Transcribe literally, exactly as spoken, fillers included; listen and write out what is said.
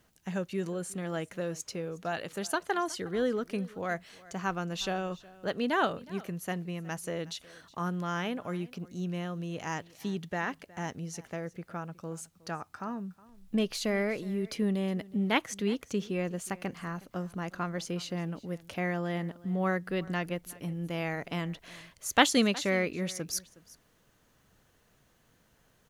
I hope you, the listener, like those too. But if there's something else you're really looking for to have on the show, let me know. You can send me a message online, or you can email me at feedback at music therapy chronicles dot com. Make sure you tune in next week to hear the second half of my conversation with Carolyn. More good nuggets in there, and especially make sure you're subscribed.